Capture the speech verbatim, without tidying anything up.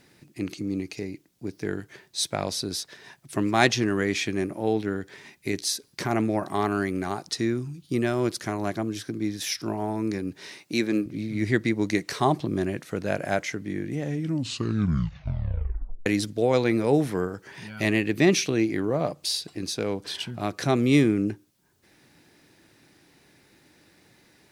and communicate with their spouses. From my generation and older, it's kind of more honoring not to, you know, it's kind of like, I'm just going to be strong. And even you hear people get complimented for that attribute. Yeah, you don't say anything. He's boiling over, yeah. and it eventually erupts. And so uh, commune